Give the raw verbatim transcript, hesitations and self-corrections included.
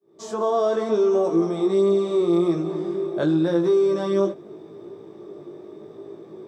بشرى للمؤمنين الذين يقومون